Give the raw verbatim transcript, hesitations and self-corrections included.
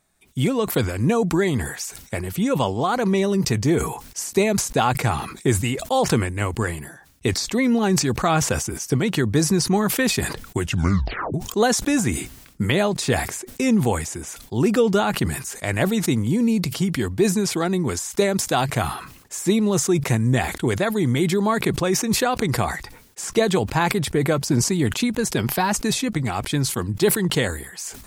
You look for the no-brainers, and if you have a lot of mailing to do, Stamps dot com is the ultimate no-brainer. It streamlines your processes to make your business more efficient, which means less busy. Mail checks, invoices, legal documents, and everything you need to keep your business running with Stamps dot com. Seamlessly connect with every major marketplace and shopping cart. Schedule package pickups and see your cheapest and fastest shipping options from different carriers.